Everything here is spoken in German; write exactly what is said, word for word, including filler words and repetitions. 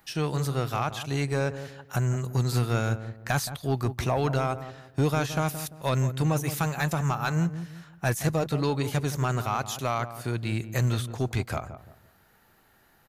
unsere Ratschläge an unsere Gastro-Geplauder-Hörerschaft. Und Thomas, ich fange einfach mal an. Als Hepatologe, ich habe jetzt mal einen Ratschlag für die Endoskopiker.